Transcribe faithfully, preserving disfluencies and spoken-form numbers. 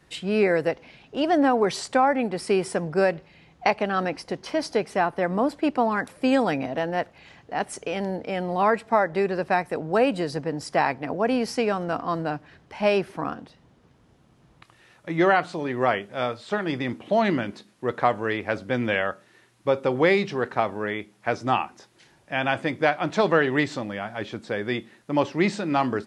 year that even though we're starting to see some good economic statistics out there, most people aren't feeling it, and that that's in in large part due to the fact that wages have been stagnant. What do you see on the on the pay front? You're absolutely right. Uh, certainly the employment recovery has been there, but the wage recovery has not. And I think that until very recently, I, I should say, the, the most recent numbers